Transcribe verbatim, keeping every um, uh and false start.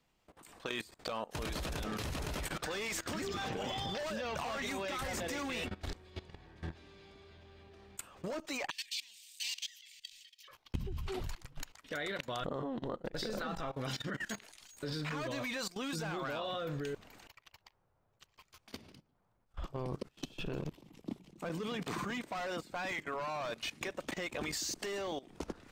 Please don't lose him. Please, please. What no are you guys doing? What the actual? Can I get a bot? Oh my Let's God. just not talk about it, bro. Let's just move How on. did we just lose Let's that move round? On, bro. Oh shit. I literally pre-fired this faggot garage, get the pick, and we still